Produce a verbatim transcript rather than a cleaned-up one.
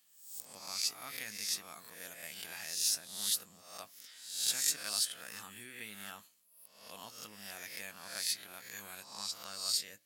agentiksi, vai onko vielä penkillä heitissä, en muista, mutta Jaxi pelasi kyllä ihan hyvin ja on ottelun jälkeen Apeksi kyllä kehu hänet maasta taivaasi, että